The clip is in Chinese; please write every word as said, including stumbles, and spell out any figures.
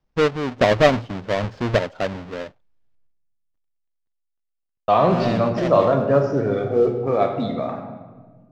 就是早上起床吃早餐，你觉得？早上起床吃早餐比较适合喝喝阿碧吧。